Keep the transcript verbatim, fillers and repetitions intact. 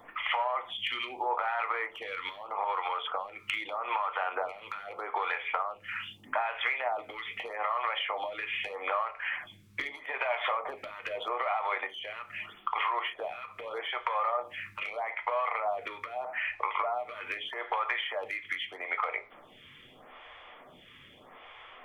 فارس، جنوب و غرب کرمان، هرمزگان، گیلان، مازندران، غرب گلستان، قزوین، البرز، تهران و شمال سمنان ببینید در ساعت بعد از ظهر و اوایل شب رشد ابر، بارش باران، رگبار، رعد و برق و وزش باد شدید پیش بینی می‌کنیم.